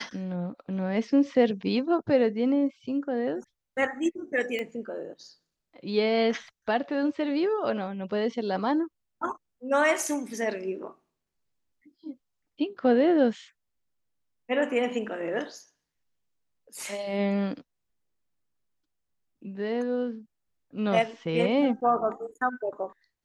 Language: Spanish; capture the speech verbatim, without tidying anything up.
No, no es un ser vivo, pero tiene cinco dedos. Ser vivo, pero tiene cinco dedos. ¿Y es parte de un ser vivo o no? ¿No puede ser la mano? No, no es un ser vivo, Cinco dedos. pero tiene cinco dedos. Eh, dedos, no Eh, Piensa sé. un poco, piensa un poco.